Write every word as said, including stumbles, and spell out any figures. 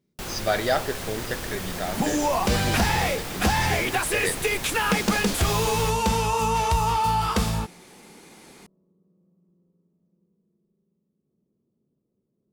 Svariate fonti accreditate. Hey, hey, das ist die Kneipentour!